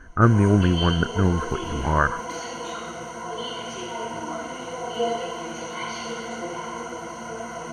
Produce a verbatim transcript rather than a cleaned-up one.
I'm the only one that knows what you are.